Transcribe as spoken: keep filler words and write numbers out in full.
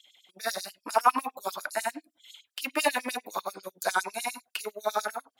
ber ma romo gwökö ën ki bene më gwökö lügangë kï wörö.